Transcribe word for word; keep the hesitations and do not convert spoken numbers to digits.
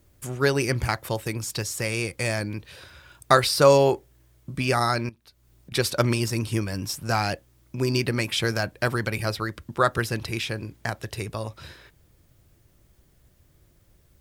really impactful things to say and are so beyond just amazing humans that we need to make sure that everybody has re- representation at the table.